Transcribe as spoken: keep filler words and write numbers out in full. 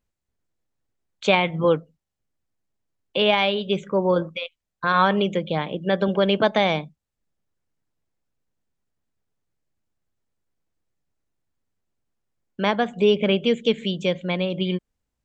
Chatbot, AI जिसको बोलते हैं। हाँ, और नहीं तो क्या, इतना तुमको नहीं पता है? मैं बस देख रही थी उसके फीचर्स, मैंने रील